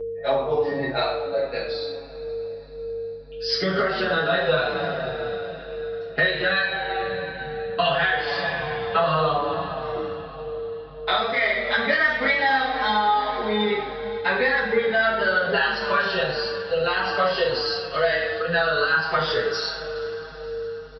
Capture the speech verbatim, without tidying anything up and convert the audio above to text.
I'll put it up like this. It's a good question, I like that. Hey, Jack. Oh, Harris. Uh, okay, I'm gonna bring up, uh, we, I'm gonna bring up the last questions. The last questions. Alright, bring out the last questions.